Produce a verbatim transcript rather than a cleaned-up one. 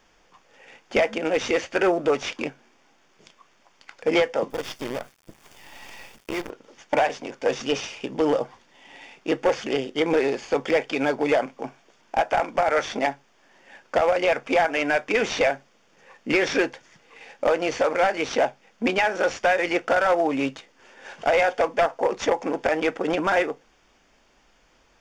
Тятіно сестри у дочки. Лето гостила. И в праздник-то здесь и было. И после, и мы сопляки на гулянку. А там барышня, кавалер пьяный напился, лежит. Они собрались, а меня заставили караулить. А я тогда чокнуто не понимаю.